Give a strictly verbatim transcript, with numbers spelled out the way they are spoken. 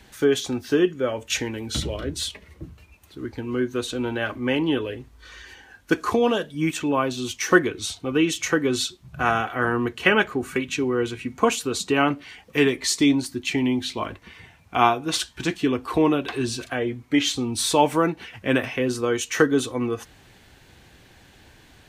first and third valve tuning slides, so we can move this in and out manually. The cornet utilizes triggers. Now these triggers uh, are a mechanical feature, whereas if you push this down, it extends the tuning slide. Uh, this particular cornet is a Beschlen Sovereign, and it has those triggers on the